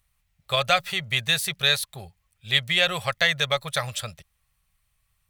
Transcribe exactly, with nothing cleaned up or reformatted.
Gaddafi ବିଦେଶୀ ପ୍ରେସ୍‌କୁ ଲିବିୟାରୁ ହଟାଇ ଦେବାକୁ ଚାହୁଁଛନ୍ତି।